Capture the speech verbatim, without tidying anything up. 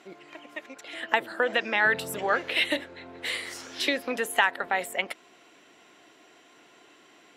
I've heard that marriages work. Choosing to sacrifice and